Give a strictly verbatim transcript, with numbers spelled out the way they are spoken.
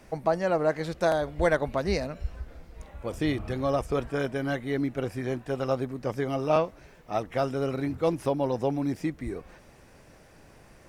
Compañía, la verdad que eso está en buena compañía, ¿no? Pues sí, tengo la suerte de tener aquí a mi presidente de la Diputación al lado, alcalde del Rincón, somos los dos municipios